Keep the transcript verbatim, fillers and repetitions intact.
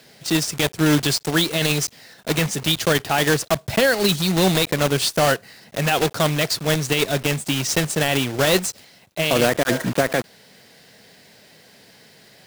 which is to get through just three innings against the Detroit Tigers. Apparently, he will make another start, and that will come next Wednesday against the Cincinnati Reds. And oh, that guy, that guy.